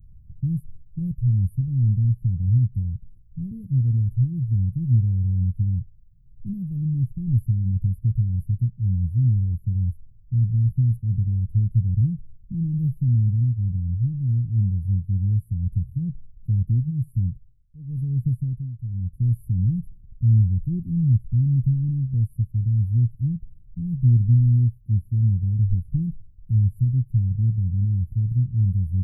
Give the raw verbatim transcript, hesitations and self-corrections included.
پس یا تناسب اندام شباهت دارد ولی قابلیت‌های جدیدی را ارائه می‌کند. این اولین مشتم سلامت است که توسط آمازون ارائه شده است و برخی از قابلیت‌هایی که دارد مانند شمردن قدم‌ها و یا اندازه‌گیری ساعت خواب جدید نیستند. به گزارش سایت اینترنتی سنت با این وجود این مشتم می‌تواند با استفاده از یک اپ و دوربین یک گوشی موبایل هوشمند درصد چربی بدن افراد را اندازه